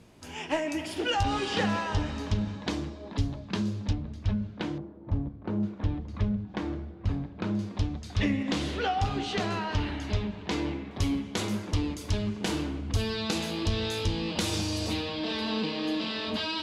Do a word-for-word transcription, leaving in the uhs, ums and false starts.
An explosion!